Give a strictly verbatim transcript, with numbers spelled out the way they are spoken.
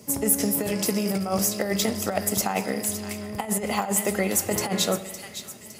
is considered to be the most urgent threat to tigers, as it has the greatest potential